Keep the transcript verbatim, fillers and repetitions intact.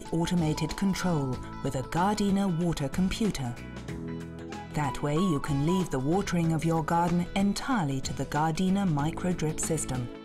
automated control with a Gardena water computer. That way you can leave the watering of your garden entirely to the Gardena micro drip system.